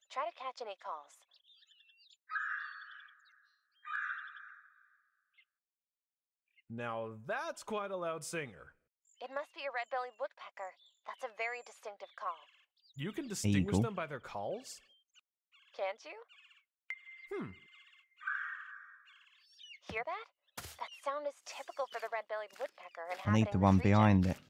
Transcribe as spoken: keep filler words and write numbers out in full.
Try to catch any calls. Now that's quite a loud singer. It must be a red-bellied woodpecker. That's a very distinctive call. You can distinguish them by their calls? Can't you? Hmm. Hear that? That sound is typical for the red-bellied woodpecker and I need the one region. behind it.